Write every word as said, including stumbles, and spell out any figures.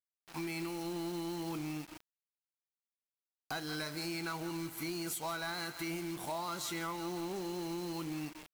المؤمنون الذين هم في صلاتهم خاشعون